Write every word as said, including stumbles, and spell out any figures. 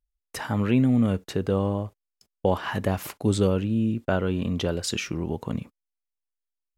تمرین اون رو ابتدا با هدف گذاری برای این جلسه شروع بکنیم.